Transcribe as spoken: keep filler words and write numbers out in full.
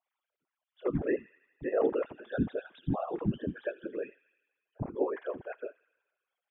Suddenly, the elder presenter smiled unsympathetically, and the boy felt better.